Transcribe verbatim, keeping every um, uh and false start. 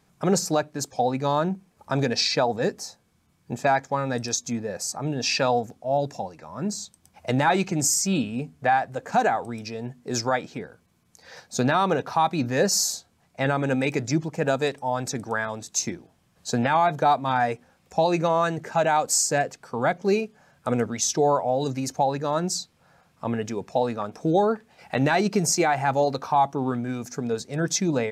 I'm going to select this polygon. I'm going to shelve it. In fact, why don't I just do this? I'm going to shelve all polygons. And now you can see that the cutout region is right here. So now I'm going to copy this and I'm going to make a duplicate of it onto ground two. So now I've got my polygon cutout set correctly. I'm going to restore all of these polygons. I'm going to do a polygon pour. And now you can see I have all the copper removed from those inner two layers.